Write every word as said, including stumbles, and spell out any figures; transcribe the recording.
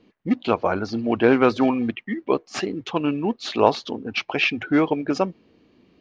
Mittlerweile sind Modellversionen mit über zehn Tonnen Nutzlast und entsprechend höherem Gesamtgewicht